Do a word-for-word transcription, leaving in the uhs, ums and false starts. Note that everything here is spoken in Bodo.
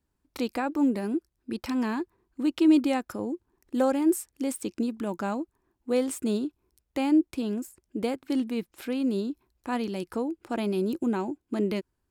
ट्रिकआ बुंदों बिथाङा विकिमीडियाखौ लरेन्स लेसिगनि ब्लगआव वेल्सनि ten things date will be फ्रीनि फारिलाइखौ फरायनायनि उनाव मोनदों।